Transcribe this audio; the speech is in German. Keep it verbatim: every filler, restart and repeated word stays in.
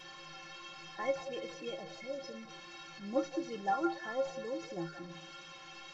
Als wir es ihr erzählten, musste sie lauthals loslachen.